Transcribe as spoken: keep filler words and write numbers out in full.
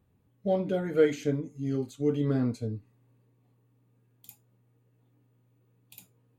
One derivation yields Woody Mountain.